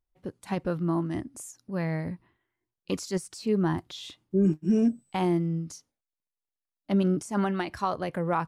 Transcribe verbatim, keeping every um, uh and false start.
type of moments where it's just too much. Mm-hmm. And I mean, someone might call it like a rock